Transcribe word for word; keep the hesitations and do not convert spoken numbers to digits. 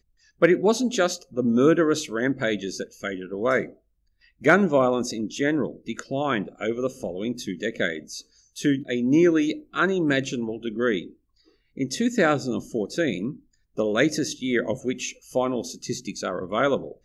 But it wasn't just the murderous rampages that faded away. Gun violence in general declined over the following two decades to a nearly unimaginable degree. In two thousand fourteen, the latest year of which final statistics are available,